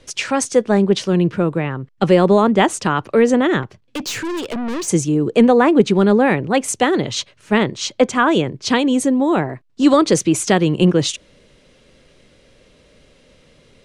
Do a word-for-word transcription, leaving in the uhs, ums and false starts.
trusted language learning program, available on desktop or as an app. It truly immerses you in the language you want to learn, like Spanish, French, Italian, Chinese, and more. You won't just be studying English.